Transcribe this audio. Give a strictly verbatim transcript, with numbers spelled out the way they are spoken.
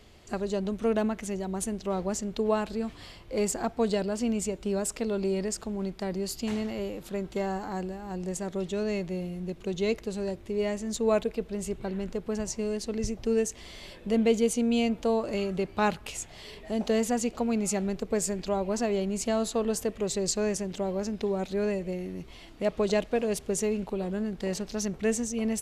Desarrollando un programa que se llama Centro Aguas en tu Barrio, es apoyar las iniciativas que los líderes comunitarios tienen eh, frente a, al, al desarrollo de, de, de proyectos o de actividades en su barrio, que principalmente pues ha sido de solicitudes de embellecimiento eh, de parques. Entonces, así como inicialmente pues Centro Aguas había iniciado solo este proceso de Centro Aguas en tu Barrio de, de, de, de apoyar, pero después se vincularon entonces otras empresas, y en este